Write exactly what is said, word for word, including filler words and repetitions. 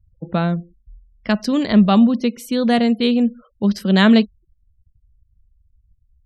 Katoen en bamboetextiel daarentegen wordt voornamelijk